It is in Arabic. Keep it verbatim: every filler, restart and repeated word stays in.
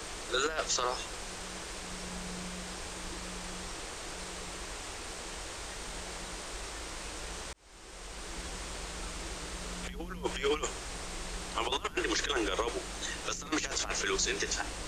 لا بصراحة. بيقولوا بيقولوا انا والله عندي مشكلة نجربه، بس انا مش هدفع الفلوس، انت ادفع.